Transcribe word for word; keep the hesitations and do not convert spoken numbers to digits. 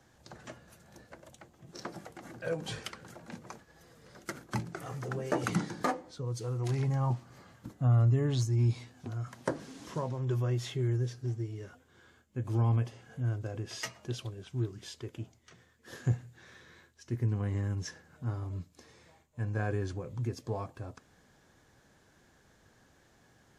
out of the way. So it's out of the way now. Uh, there's the uh, problem device here. This is the uh, the grommet. Uh, that is this one is really sticky, sticking to my hands, um, and that is what gets blocked up.